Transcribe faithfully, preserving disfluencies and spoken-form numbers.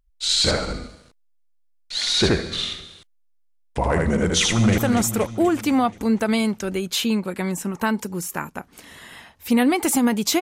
seven, six, five minutes remaining. Questo è il nostro ultimo appuntamento dei cinque che mi sono tanto gustata. Finalmente siamo a dicembre.